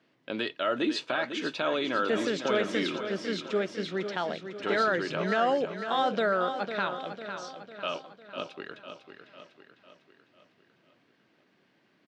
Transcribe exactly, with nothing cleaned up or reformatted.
And they, are these facts you're telling, or this is Joyce's? This is Joyce's retelling. Joyce's there is retelling. no other account of this. Oh, that's weird. That's weird. That's weird.